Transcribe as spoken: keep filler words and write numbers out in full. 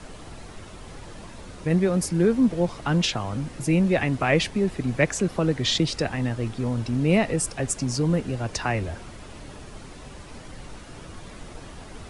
Wenn wir uns Löwenbruch anschauen, sehen wir ein Beispiel für die wechselvolle Geschichte einer Region, die mehr ist als die Summe ihrer Teile.